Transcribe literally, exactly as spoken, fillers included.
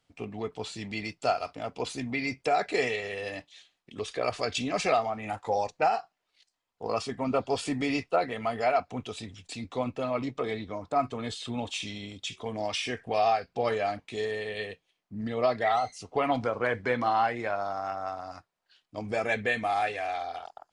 due possibilità. La prima possibilità è che lo scarafaggino c'è la manina corta, o la seconda possibilità che magari appunto si, si incontrano lì perché dicono tanto nessuno ci, ci conosce qua e poi anche il mio ragazzo qua non verrebbe mai a, non verrebbe mai a,